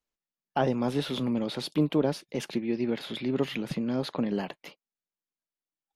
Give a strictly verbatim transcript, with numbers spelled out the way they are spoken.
Además de sus numerosas pinturas, escribió diversos libros relacionados con el arte.